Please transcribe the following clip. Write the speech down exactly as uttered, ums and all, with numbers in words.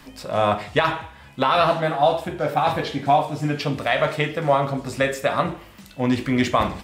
Und, äh, ja, Lara hat mir ein Outfit bei Farfetch gekauft, da sind jetzt schon drei Pakete, morgen kommt das letzte an und ich bin gespannt.